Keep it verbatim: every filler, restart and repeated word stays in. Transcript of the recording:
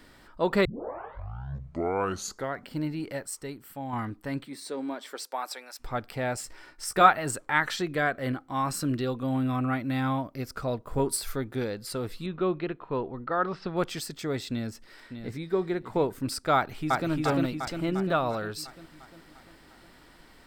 Okay. Bye. Scott Kennedy at State Farm. Thank you so much for sponsoring this podcast. Scott has actually got an awesome deal going on right now. It's called Quotes for Good. So if you go get a quote, regardless of what your situation is, yeah. if you go get a quote from Scott, he's going to donate ten dollars